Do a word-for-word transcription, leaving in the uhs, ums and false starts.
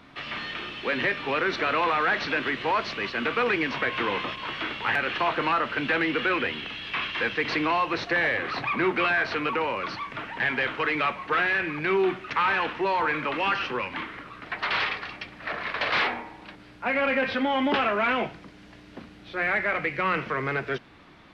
When headquarters got all our accident reports, they sent a building inspector over. I had to talk him out of condemning the building. They're fixing all the stairs, new glass in the doors, and they're putting a brand new tile floor in the washroom. I gotta get some more mortar, Al. Say, I gotta be gone for a minute. There's